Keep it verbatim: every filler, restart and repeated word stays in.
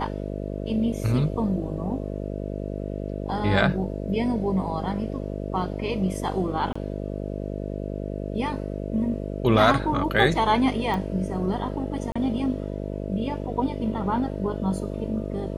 ini si hmm. pembunuh uh, yeah. bu, dia ngebunuh orang itu pakai bisa ular yang ular aku lupa okay. caranya iya bisa ular aku lupa caranya dia dia pokoknya pintar banget buat masukin ke